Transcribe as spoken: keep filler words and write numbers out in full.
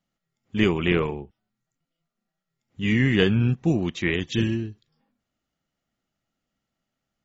六六，愚人不觉知。